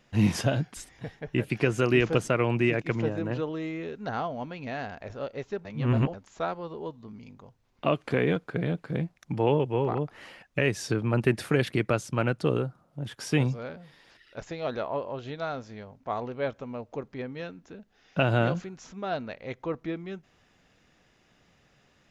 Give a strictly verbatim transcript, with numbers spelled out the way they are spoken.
Exato. E ficas ali E, a faz- passar um dia a e- e caminhar, fazemos né? ali. Não, amanhã. É, só- é sempre amanhã, mas Uhum. ou de sábado ou de domingo. Ok, ok, ok. Boa, boa, Pá, boa. É isso, mantém-te fresco aí para a semana toda. Acho que pois sim. é. Assim, olha, ao, ao ginásio, pá, liberta-me o corpo e a mente. E ao Aham. fim de semana é corpo e a mente